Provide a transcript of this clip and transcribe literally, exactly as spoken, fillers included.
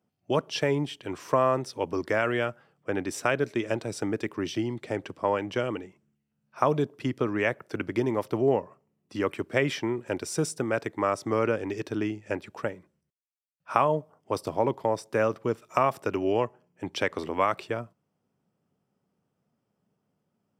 What changed in France or Bulgaria when a decidedly anti-Semitic regime came to power in Germany? How did people react to the beginning of the war, the occupation and the systematic mass murder in Italy and Ukraine? How was the Holocaust dealt with after the war in Czechoslovakia?